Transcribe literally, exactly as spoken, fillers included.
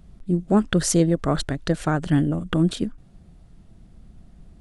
You want to save your prospective father-in-law, don't you?